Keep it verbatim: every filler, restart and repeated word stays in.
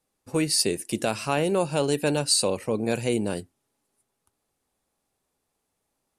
mhwysydd gyda haen o hylif ynysol rhwng yr haenau.